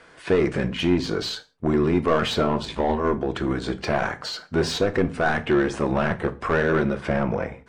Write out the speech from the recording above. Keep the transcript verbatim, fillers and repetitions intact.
Faith in Jesus. We leave ourselves vulnerable to his attacks. The second factor is the lack of prayer in the family.